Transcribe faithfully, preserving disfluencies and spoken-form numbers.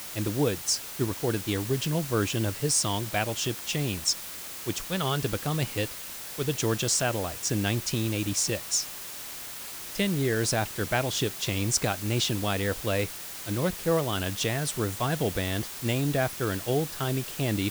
and The Woods, who recorded the original version of his song Battleship Chains, which went on to become a hit for the Georgia Satellites in nineteen eighty-six. Ten years after Battleship Chains got nationwide airplay, a North Carolina jazz revival band named after an old-timey candy